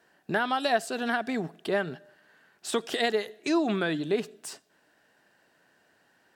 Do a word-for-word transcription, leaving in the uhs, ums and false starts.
När man läser den här boken så är det omöjligt